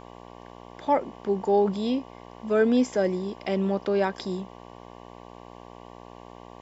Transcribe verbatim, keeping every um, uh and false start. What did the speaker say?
Pork Bulgogi Vermicelli and Motoyaki